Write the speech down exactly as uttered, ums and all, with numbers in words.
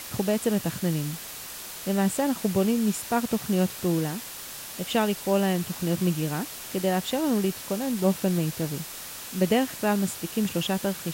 אנחנו בעצם מתכננים. למעשה אנחנו בונים מספר תוכניות פעולה, אפשר לקרוא להן תוכניות מגירה, כדי לאפשר לנו להתכונן באופן מיטבי. בדרך כלל מספיקים שלושה תרחישים